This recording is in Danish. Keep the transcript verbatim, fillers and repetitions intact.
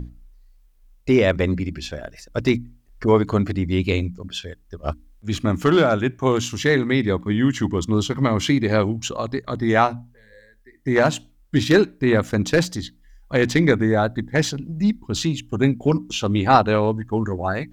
Det er vanvittigt besværligt, og det gjorde vi kun, fordi vi ikke anede, hvor besværligt det var. Hvis man følger lidt på sociale medier og på YouTube og sådan noget, så kan man jo se det her hus, og det, og det, er, det er specielt, det er fantastisk. Og jeg tænker, det, er, det passer lige præcis på den grund, som I har deroppe i Coldwater, ikke?